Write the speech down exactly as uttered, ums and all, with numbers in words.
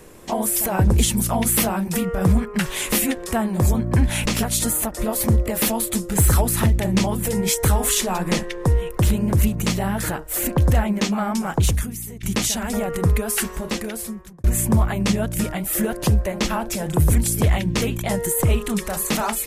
Aussagen, ich muss aussagen, wie bei Hunden. Führt deine Runden, klatscht das Applaus mit der Faust. Du bist raus, halt dein Maul, wenn ich draufschlage. Klinge wie die Lara, fick deine Mama. Ich grüße die Chaya, den Girls Support Girls. Und du bist nur ein Nerd, wie ein Flirt klingt dein Part. Ja, du wünschst dir ein Date, erntest Hate und das war's.